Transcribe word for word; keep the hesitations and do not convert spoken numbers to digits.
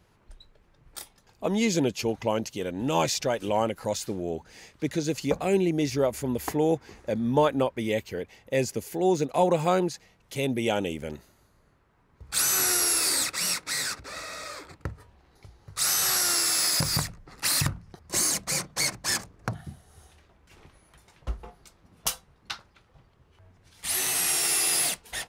I'm using a chalk line to get a nice straight line across the wall, because if you only measure up from the floor, it might not be accurate, as the floors in older homes can be uneven.